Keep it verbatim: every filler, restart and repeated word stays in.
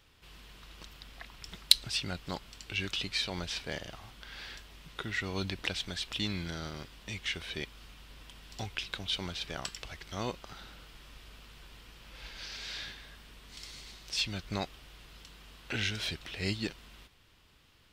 Si maintenant je clique sur ma sphère, que je redéplace ma spline euh, et que je fais en cliquant sur ma sphère Break Now. Si maintenant je fais play,